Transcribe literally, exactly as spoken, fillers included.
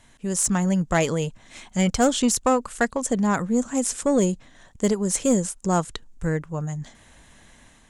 He was smiling brightly, and until she spoke, Freckles had not realized fully that it was his loved Bird Woman.